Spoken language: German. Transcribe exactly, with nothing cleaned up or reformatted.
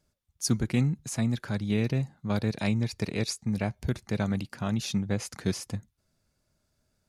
Zu Beginn seiner Karriere war er einer der ersten Rapper der amerikanischen Westküste.